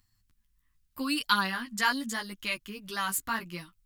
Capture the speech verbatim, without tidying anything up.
ਕੋਈ ਆਇਆ ਜਲ ਜਲ ਕਹਿਕੇ ਗਲਾਸ ਭਰ ਗਿਆ।